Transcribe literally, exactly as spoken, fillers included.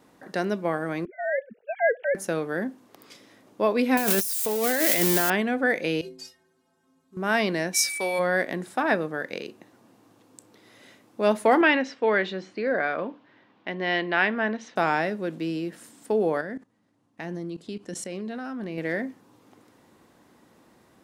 done the borrowing. It's over. What we have is four and nine over eight minus four and five over eight. Well, four minus four is just zero, and then nine minus five would be four, and then you keep the same denominator.